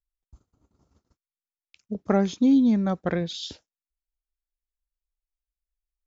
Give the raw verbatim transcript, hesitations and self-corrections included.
упражнения на пресс